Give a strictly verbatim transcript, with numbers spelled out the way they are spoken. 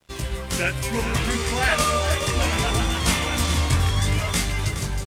That's bulletproof glass.